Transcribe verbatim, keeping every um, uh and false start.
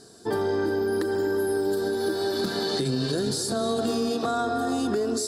Tình người sau đi mãi bên